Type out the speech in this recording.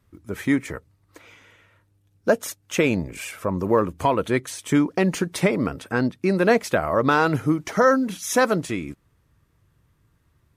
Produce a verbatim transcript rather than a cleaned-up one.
the future. Let's change from the world of politics to entertainment, and in the next hour, a man who turned seventy.